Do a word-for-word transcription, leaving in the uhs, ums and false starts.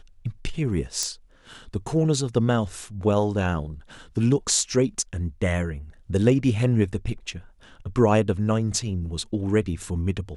imperious. The corners of the mouth well down, the look straight and daring. The Lady Henry of the picture, a bride of nineteen, was already formidable.